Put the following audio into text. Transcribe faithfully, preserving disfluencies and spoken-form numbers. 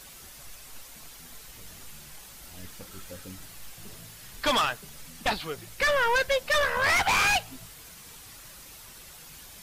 I accept your second. Come on! That's Whippy! Come on, Whippy! Come on, Whippy!